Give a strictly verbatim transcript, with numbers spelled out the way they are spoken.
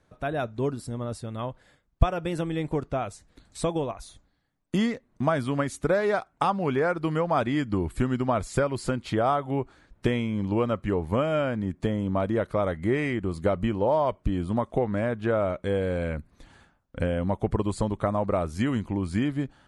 batalhador do cinema nacional. Parabéns ao Milen Cortaz. Só golaço. E mais uma estreia, A Mulher do Meu Marido, filme do Marcelo Santiago. Tem Luana Piovani, tem Maria Clara Gueiros, Gabi Lopes, uma comédia, é, é, uma coprodução do Canal Brasil, inclusive,